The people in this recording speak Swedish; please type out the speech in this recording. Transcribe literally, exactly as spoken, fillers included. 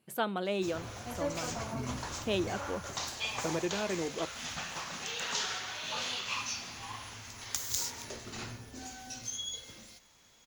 samma lejon som man hejar på. Ja, men det där är nog...